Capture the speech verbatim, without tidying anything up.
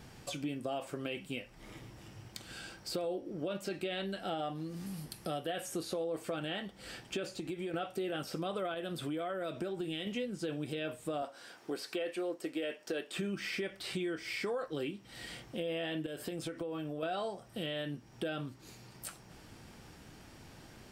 to be involved for making it. So once again, um, uh, that's the solar front end. Just to give you an update on some other items, we are uh, building engines, and we have uh, we're scheduled to get uh, two shipped here shortly, and uh, things are going well. And um,